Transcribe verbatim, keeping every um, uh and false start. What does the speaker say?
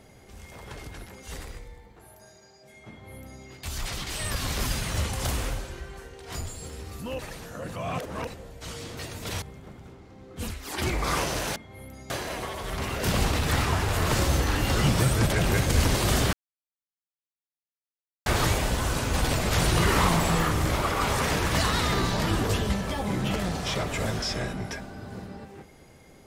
Transcend.